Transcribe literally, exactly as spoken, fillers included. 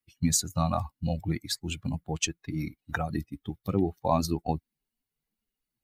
mjesec dana mogli i službeno početi graditi tu prvu fazu od